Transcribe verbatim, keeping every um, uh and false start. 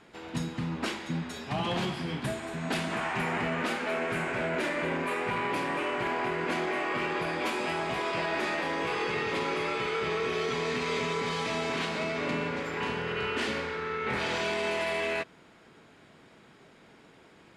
好，是。